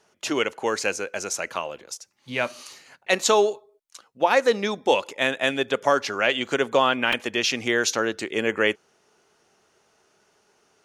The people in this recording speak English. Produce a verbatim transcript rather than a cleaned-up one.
to it, of course, as a as a psychologist. Yep. And so why the new book and, and the departure, right? You could have gone ninth edition here, started to integrate